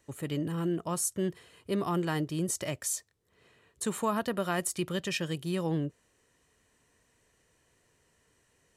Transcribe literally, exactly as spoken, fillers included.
für den Nahen Osten im Online-Dienst X. Zuvor hatte bereits die britische Regierung